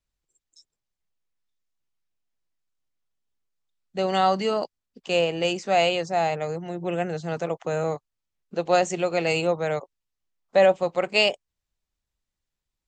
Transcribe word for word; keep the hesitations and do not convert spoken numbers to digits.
de un audio que él le hizo a ella, o sea, el audio es muy vulgar, entonces no te lo puedo, no te puedo decir lo que le dijo, pero, pero fue porque